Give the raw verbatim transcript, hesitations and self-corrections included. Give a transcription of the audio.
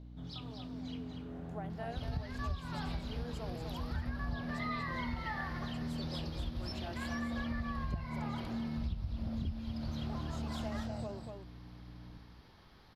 Brenda was six years old. Two siblings were just devastated. She said, quote,